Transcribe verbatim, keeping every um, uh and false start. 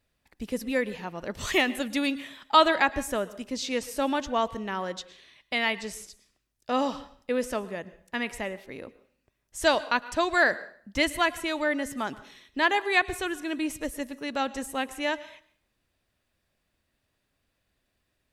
because we already have other plans of doing other episodes because she has so much wealth and knowledge. And I just, oh, it was so good. I'm excited for you. So October, Dyslexia Awareness Month. Not every episode is going to be specifically about dyslexia.